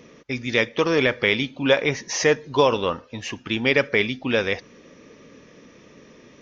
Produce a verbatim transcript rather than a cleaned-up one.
El director de la película es Seth Gordon, en su primera película de estreno.